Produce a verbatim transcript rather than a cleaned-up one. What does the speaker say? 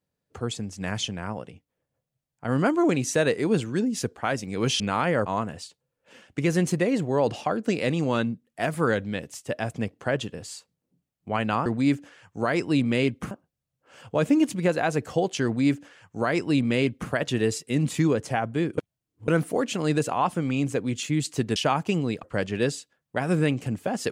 person's nationality. I remember when he said it, it was really surprising. It was nigh or honest. Because in today's world, hardly anyone ever admits to ethnic prejudice. Why not? We've rightly made... Pre- well, I think it's because as a culture, we've rightly made prejudice into a taboo. But unfortunately, this often means that we choose to shockingly prejudice rather than confess it.